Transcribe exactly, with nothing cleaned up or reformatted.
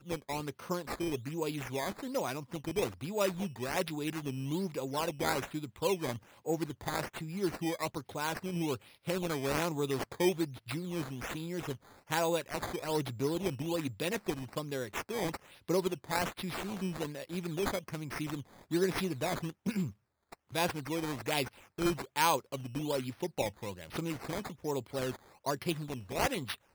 on the current state of B Y U's roster? No, I don't think it is. B Y U graduated and moved a lot of guys through the program over the past two years who are upperclassmen, who are hanging around where those COVID juniors and seniors have had all that extra eligibility, and B Y U benefited from their experience. But over the past two seasons, and even this upcoming season, you're going to see the vast vast majority of those guys age out of the B Y U football program. Some of these transfer portal players are taking advantage